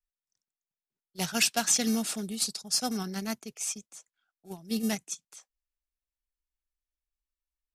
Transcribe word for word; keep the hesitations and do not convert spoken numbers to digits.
Les roches partiellement fondues se transforment en anatexite ou en migmatite.